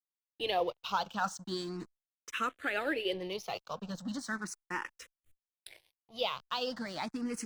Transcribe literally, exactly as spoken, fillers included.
you know, podcasts being top priority in the news cycle because we deserve respect. Yeah, I agree. I think it's